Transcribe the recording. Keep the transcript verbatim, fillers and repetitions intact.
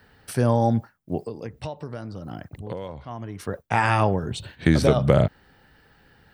film. Like Paul Provenza and I will oh. comedy for hours. He's about, the best.